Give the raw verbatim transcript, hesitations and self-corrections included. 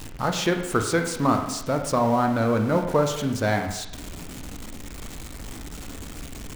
I shipped for six months, that's all I know, and no questions asked.